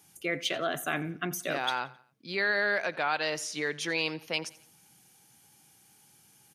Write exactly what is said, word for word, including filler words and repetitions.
scared shitless. I'm I'm stoked. Yeah, you're a goddess. Your dream. Thanks.